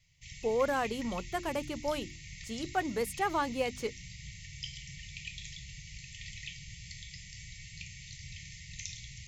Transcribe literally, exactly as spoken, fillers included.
போராடி மொத்த கடைக்கு போய் சீப் அண்ட் பெஸ்டா வாங்கியாச்சு.